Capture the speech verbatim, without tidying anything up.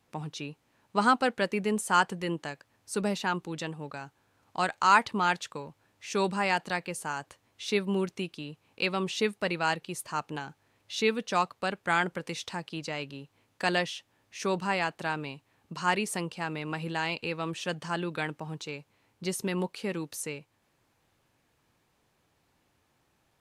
पहुंची। वहां पर प्रतिदिन सात दिन तक सुबह शाम पूजन होगा और आठ मार्च को शोभा यात्रा के साथ शिव मूर्ति की एवं शिव परिवार की स्थापना शिव चौक पर प्राण प्रतिष्ठा की जाएगी। कलश शोभा यात्रा में भारी संख्या में महिलाएं एवं श्रद्धालु गण पहुंचे, जिसमें मुख्य रूप से